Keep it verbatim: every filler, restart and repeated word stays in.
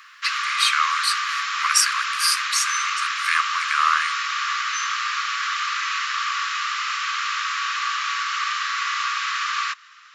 T V shows. I want to say like The Simpsons and Family Guy.